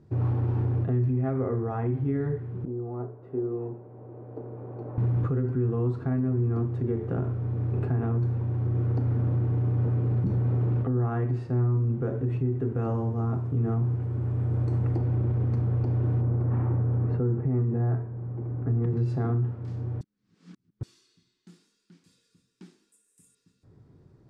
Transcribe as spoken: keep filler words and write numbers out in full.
And if you have a ride here, you want to put up your lows kind of, you know, to get that kind of ride sound. But if you hit the bell a lot, you know. So we pan that, and here's the sound.